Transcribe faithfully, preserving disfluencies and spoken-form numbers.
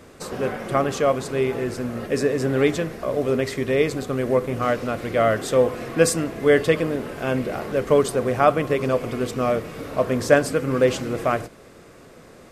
The Taoiseach obviously is in is, is in the region over the next few days and is going to be working hard in that regard. So listen, we're taking and the approach that we have been taking up until this now of being sensitive in relation to the fact